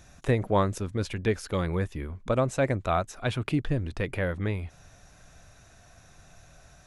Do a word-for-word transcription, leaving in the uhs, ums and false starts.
Think once of Mister Dix going with you, but on second thoughts, I shall keep him to take care of me.